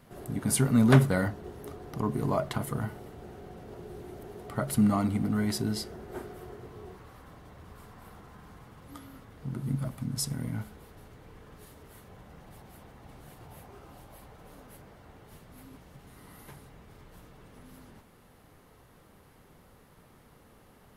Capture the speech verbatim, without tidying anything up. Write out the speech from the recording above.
You can certainly live there, but it'll be a lot tougher. Perhaps some non-human races living up in this area.